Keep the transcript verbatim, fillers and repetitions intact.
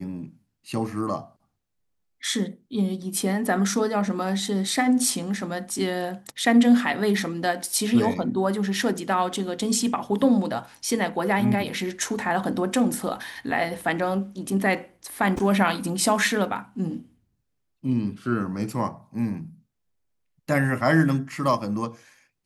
经消失了。是，以以前咱们说叫什么是山情什么呃山珍海味什么的，其实有很对，多就是涉及到这个珍稀保护动物的。现在国家应该也嗯。是出台了很多政策来，反正已经在饭桌上已经消失了吧？嗯。嗯，是没错儿嗯，但是还是能吃到很多